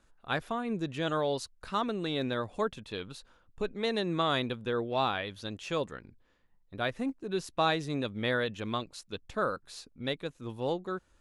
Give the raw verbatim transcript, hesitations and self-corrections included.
I find the generals, commonly in their hortatives, put men in mind of their wives and children, and I think the despising of marriage amongst the Turks maketh the vulgar